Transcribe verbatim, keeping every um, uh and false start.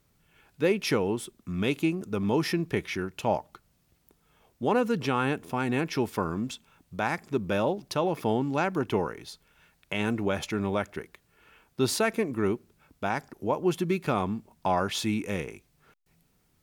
They chose Making the Motion Picture Talk. One of the giant financial firms backed the Bell Telephone Laboratories and Western Electric. The second group backed what was to become R C A.